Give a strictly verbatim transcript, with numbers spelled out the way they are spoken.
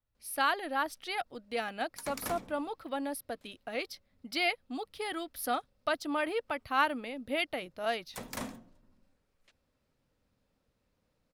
साल राष्ट्रीय उद्यानक सबसँ प्रमुख वनस्पति अछि जे मुख्य रूपसँ पचमढ़ी पठारमे भेटैत अछि।